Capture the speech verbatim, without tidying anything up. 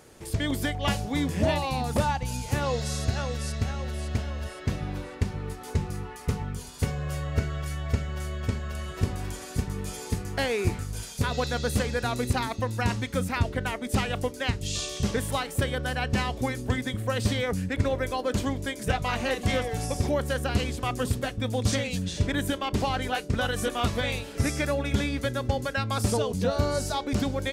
It's music like we was. Anybody else, else, else, else. Hey, I would never say that I retired from rap, because how can I retire from that? Shh. It's like saying that I now quit breathing fresh air, ignoring all the true things that my head hears. Of course, as I age, my perspective will change. It is in my body like blood is in my veins. It can only leave in the moment that my soul does. I'll be doing it